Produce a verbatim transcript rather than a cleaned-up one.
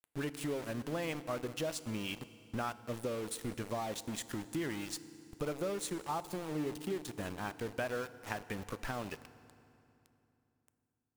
Ridicule and blame are the just meed, not of those who devised these crude theories, but of those who obstinately adhered to them after better had been propounded.